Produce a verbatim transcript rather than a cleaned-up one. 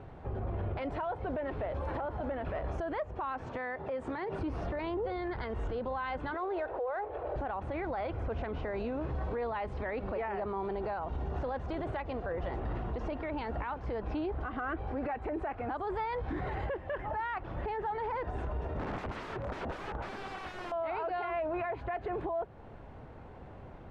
And tell us the benefits. Tell us the benefits. So this posture is meant to strengthen and stabilize not only your core, but also your legs, which I'm sure you realized very quickly yes. a moment ago. So let's do the second version. Just take your hands out to a T. Uh-huh. We've got ten seconds. Elbows in, back, hands on the hips. There you okay, go. We are stretch and pull.